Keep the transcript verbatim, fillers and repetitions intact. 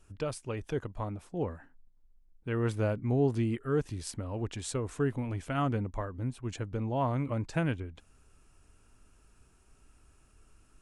Dust lay thick upon the floor. There was that moldy, earthy smell which is so frequently found in apartments which have been long untenanted.